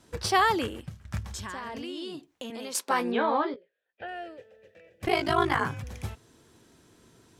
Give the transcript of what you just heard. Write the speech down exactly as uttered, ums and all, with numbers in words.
Charlie. Charlie, en español. Perdona.